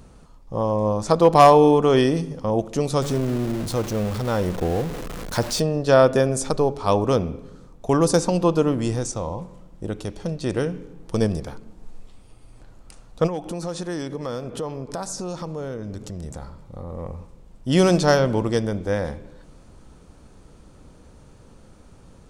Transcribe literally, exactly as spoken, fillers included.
어, 사도 바울의 옥중서신서 중 하나이고 갇힌 자 된 사도 바울은 골로새 성도들을 위해서 이렇게 편지를 보냅니다. 저는 옥중서신을 읽으면 좀 따스함을 느낍니다. 어, 이유는 잘 모르겠는데